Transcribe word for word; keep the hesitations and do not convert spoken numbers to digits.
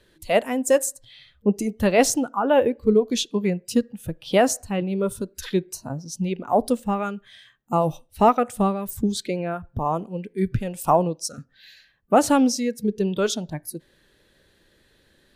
einsetzt und die Interessen aller ökologisch orientierten Verkehrsteilnehmer vertritt. Also es neben Autofahrern auch Fahrradfahrer, Fußgänger, Bahn- und Ö P N V-Nutzer. Was haben Sie jetzt mit dem Deutschlandtag zu tun?